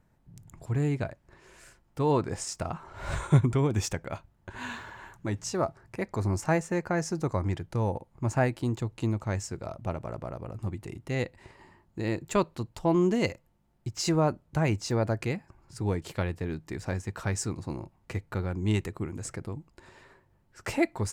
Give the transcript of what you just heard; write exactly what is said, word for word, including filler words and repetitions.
これ以外どうでしたどうでしたかまあいちわ結構その再生回数とかを見ると、まあ、最近直近の回数がバラバラバラバラ伸びていて、でちょっと飛んでいちわだいいちわだけすごい聞かれてるっていう再生回数のその結果が見えてくるんですけど、結構